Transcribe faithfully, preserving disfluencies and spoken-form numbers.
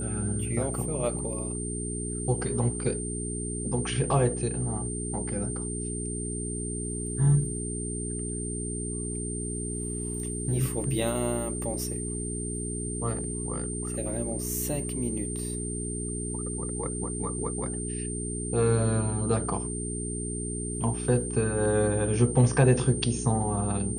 Euh, tu en d'accord. feras quoi? Ok, donc, euh, donc je vais arrêter. Ah, ok, d'accord. Hein. Il faut bien penser. Ouais, ouais, ouais. C'est vraiment cinq minutes. Ouais, ouais, ouais, ouais, ouais, ouais. Euh, d'accord. En fait, euh, je pense qu'à des trucs qui sont, euh,